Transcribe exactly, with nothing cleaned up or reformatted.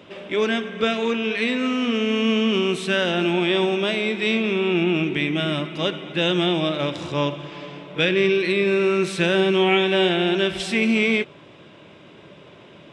ينبأ الإنسان يومئذ بما قدم وأخر بل الإنسان على نفسه